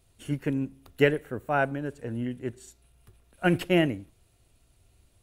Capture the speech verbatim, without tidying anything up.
he can get it for five minutes, and you, it's uncanny.